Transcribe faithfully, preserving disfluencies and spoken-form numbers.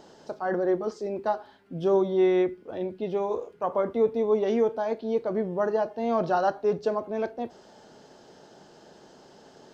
specified variables, इनका जो ये इनकी जो प्रॉपर्टी होती है वो यही होता है कि ये कभी बढ़ जाते हैं और ज़्यादा तेज चमकने लगते हैं,